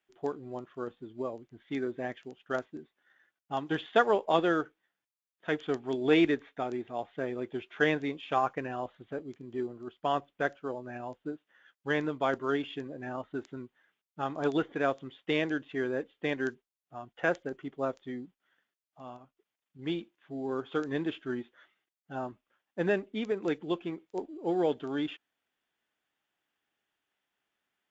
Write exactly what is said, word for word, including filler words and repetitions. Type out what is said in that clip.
important one for us as well. We can see those actual stresses. Um, there's several other types of related studies, I'll say, like there's transient shock analysis that we can do, and response spectral analysis, random vibration analysis, and um, I listed out some standards here, that standard um, tests that people have to uh, meet for certain industries. Um, and then even like looking overall duration